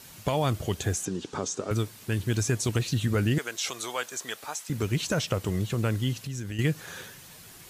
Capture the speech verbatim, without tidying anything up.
Bauernproteste nicht passte. Also wenn ich mir das jetzt so richtig überlege, wenn es schon so weit ist, mir passt die Berichterstattung nicht und dann gehe ich diese Wege,